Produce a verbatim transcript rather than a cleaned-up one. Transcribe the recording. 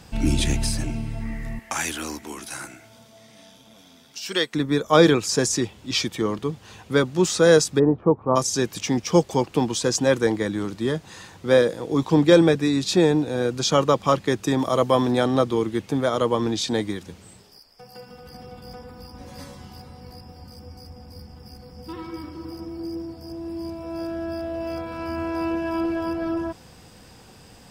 Gitmeyeceksin. Ayrıl buradan. Sürekli bir ayrıl sesi işitiyordum ve bu ses beni çok rahatsız etti. Çünkü çok korktum bu ses nereden geliyor diye. Ve uykum gelmediği için dışarıda park ettiğim arabamın yanına doğru gittim ve arabamın içine girdim.